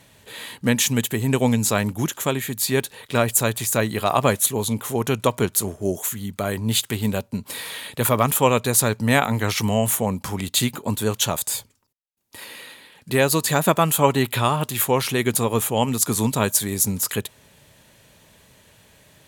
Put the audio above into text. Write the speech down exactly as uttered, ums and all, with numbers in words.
Menschen mit Behinderungen seien gut qualifiziert, gleichzeitig sei ihre Arbeitslosenquote doppelt so hoch wie bei Nichtbehinderten. Der Verband fordert deshalb mehr Engagement von Politik und Wirtschaft. Der Sozialverband V D K hat die Vorschläge zur Reform des Gesundheitswesens kritisiert.